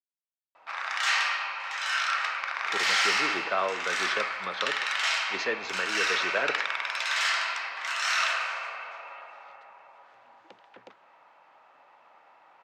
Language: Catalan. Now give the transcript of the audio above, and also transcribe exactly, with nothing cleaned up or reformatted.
Formació musical de Josep Massot, Vicenç Maria de Gibert,